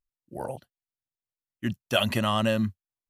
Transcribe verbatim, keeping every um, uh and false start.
world. You're dunking on him.